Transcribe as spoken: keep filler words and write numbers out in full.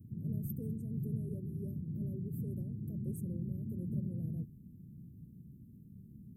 en els temps en què no hi havia a l'Albufera cap ésser humà que no tremolàra